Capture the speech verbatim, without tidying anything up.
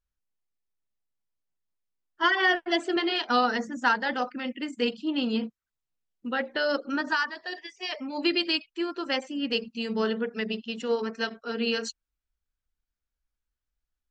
हाँ यार, वैसे मैंने अ, ऐसे ज्यादा डॉक्यूमेंट्रीज देखी नहीं है। बट मैं ज्यादातर जैसे मूवी भी देखती हूँ तो वैसी ही देखती हूँ बॉलीवुड में भी, की जो मतलब रियल।